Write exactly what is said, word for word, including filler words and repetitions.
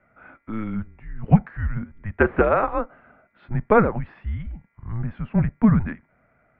euh, du recul des Tatars. Ce n'est pas la Russie, mais ce sont les Polonais.